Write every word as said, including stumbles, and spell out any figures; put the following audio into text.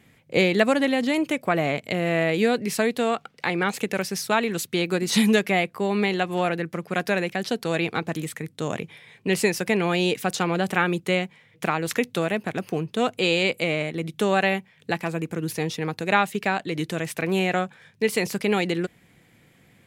E il lavoro dell'agente qual è? Eh, io di solito ai maschi eterosessuali lo spiego dicendo che è come il lavoro del procuratore dei calciatori, ma per gli scrittori, nel senso che noi facciamo da tramite tra lo scrittore, per l'appunto, e eh, l'editore, la casa di produzione cinematografica, l'editore straniero, nel senso che noi dello